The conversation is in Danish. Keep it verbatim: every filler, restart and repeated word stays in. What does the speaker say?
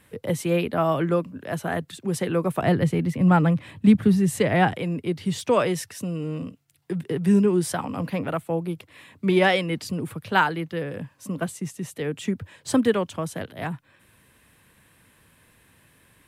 asiater, og luk, altså at U S A lukker for al asiatisk indvandring. Lige pludselig ser jeg en, et historisk sådan, vidneudsagn omkring, hvad der foregik, mere end et sådan uforklarligt øh, sådan racistisk stereotyp, som det dog trods alt er.